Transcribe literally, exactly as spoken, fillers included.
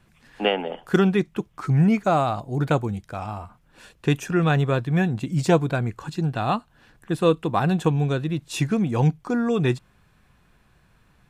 네네. 그런데 또 금리가 오르다 보니까 대출을 많이 받으면 이제 이자 부담이 커진다. 그래서 또 많은 전문가들이 지금 영끌로 내지